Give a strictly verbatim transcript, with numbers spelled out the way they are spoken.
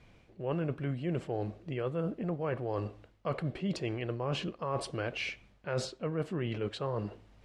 One in a blue uniform, the other in a white one, are competing in a martial arts match as a referee looks on.